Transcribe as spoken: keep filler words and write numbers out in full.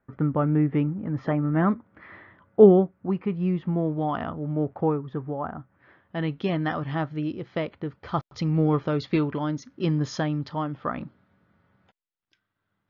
them by moving in the same amount, or we could use more wire or more coils of wire, and again that would have the effect of cutting more of those field lines in the same time frame.